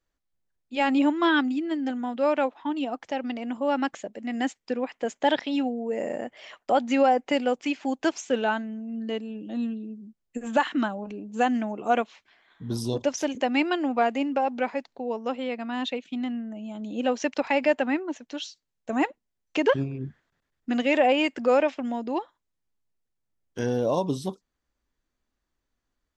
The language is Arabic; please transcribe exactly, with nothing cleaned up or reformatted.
يعني هم عاملين ان الموضوع روحاني اكتر من ان هو مكسب، ان الناس تروح تسترخي و- وتقضي وقت لطيف وتفصل عن ال- ال- الزحمة والزن والقرف، بالظبط. وتفصل تماما. وبعدين بقى براحتكم والله يا جماعة، شايفين ان يعني ايه لو سبتوا حاجة تمام، ما سبتوش تمام كده، مم. من غير اي تجارة في الموضوع. اه، آه، بالظبط.